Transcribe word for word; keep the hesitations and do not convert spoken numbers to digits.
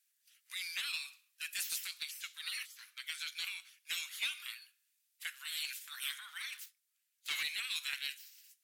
We know that this is something supernatural because there's no no human could reign forever, right? So we know that it's